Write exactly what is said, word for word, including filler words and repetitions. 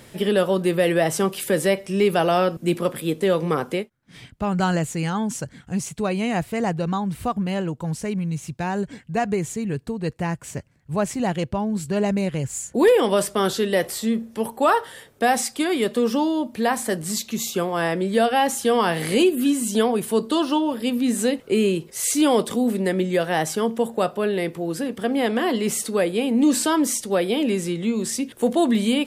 malgré le rôle d'évaluation qui faisait que les valeurs des propriétés augmentaient. Pendant la séance, un citoyen a fait la demande formelle au conseil municipal d'abaisser le taux de taxe. Voici la réponse de la mairesse. Oui, on va se pencher là-dessus. Pourquoi? Parce qu'il y a toujours place à discussion, à amélioration, à révision. Il faut toujours réviser. Et si on trouve une amélioration, pourquoi pas l'imposer? Premièrement, les citoyens, nous sommes citoyens, les élus aussi. Faut pas oublier